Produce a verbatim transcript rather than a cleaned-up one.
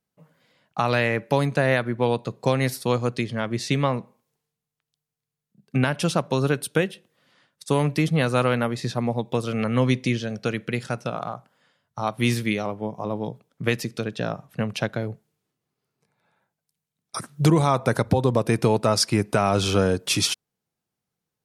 Ale pointa je, aby bolo to koniec tvojho týždňa, aby si mal na čo sa pozrieť späť v tvojom týždni a zároveň aby si sa mohol pozrieť na nový týždeň, ktorý prichádza a, a výzvy alebo, alebo veci, ktoré ťa v ňom čakajú. A druhá taká podoba tejto otázky je tá, že či